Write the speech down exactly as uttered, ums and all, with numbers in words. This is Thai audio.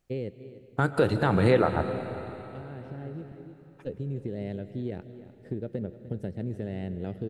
เอสถ้าเกิดที่ต่างประเทศเหรอครับอ่าใช่พี่เกิดที่นิวซีแลนด์แล้วพี่อ่ะคือก็เป็นแบบคนสัญชาตินิวซีแลนด์แล้วคือ